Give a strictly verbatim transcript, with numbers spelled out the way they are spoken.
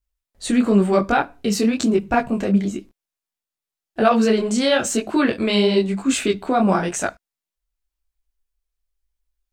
celui qu'on ne voit pas et celui qui n'est pas comptabilisé. Alors vous allez me dire, c'est cool, mais du coup je fais quoi moi avec ça ?